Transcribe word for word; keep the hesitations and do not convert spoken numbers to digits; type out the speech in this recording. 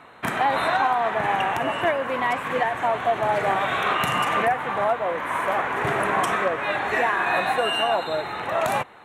That is called, uh, I'm sure it would be nice to do that tall for volleyball. When actually volleyball would suck. Yeah. I'm so tall, but...